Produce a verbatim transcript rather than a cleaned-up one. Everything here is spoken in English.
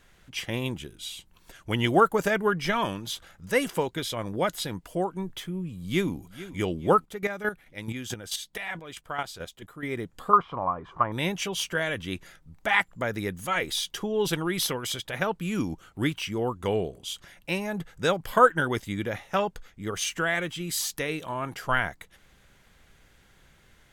changes. When you work with Edward Jones, they focus on what's important to you. You'll work together and use an established process to create a personalized financial strategy backed by the advice, tools, and resources to help you reach your goals. And they'll partner with you to help your strategy stay on track.